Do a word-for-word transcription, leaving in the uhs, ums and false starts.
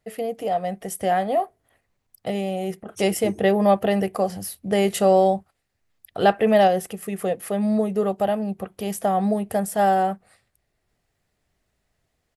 definitivamente este año, eh, porque Sí. siempre uno aprende cosas. De hecho, la primera vez que fui fue, fue muy duro para mí porque estaba muy cansada.